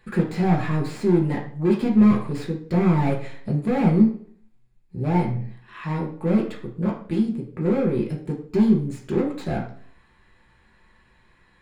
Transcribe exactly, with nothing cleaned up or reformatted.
could tell how soon that wicked Marquis would die, and then, then how great would not be the glory of the Dean's daughter.